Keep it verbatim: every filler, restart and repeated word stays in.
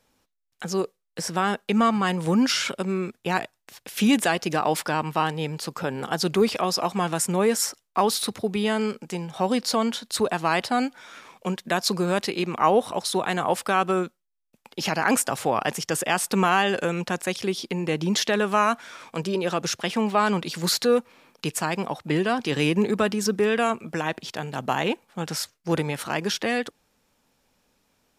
Also es war immer mein Wunsch, ähm, ja, vielseitige Aufgaben wahrnehmen zu können. Also durchaus auch mal was Neues auszuprobieren, den Horizont zu erweitern. Und dazu gehörte eben auch, auch so eine Aufgabe. Ich hatte Angst davor, als ich das erste Mal ähm, tatsächlich in der Dienststelle war und die in ihrer Besprechung waren und ich wusste, die zeigen auch Bilder, die reden über diese Bilder, bleibe ich dann dabei, weil das wurde mir freigestellt.